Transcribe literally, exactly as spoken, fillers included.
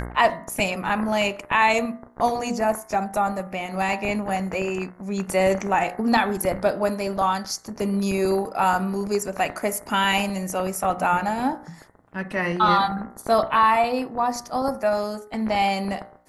I, same. I'm like, I'm only just jumped on the bandwagon when they redid, like, well, not redid, but when they launched the new um, movies with like Chris Pine and Zoe Saldana. Okay, yeah. Um, so I watched all of those, and then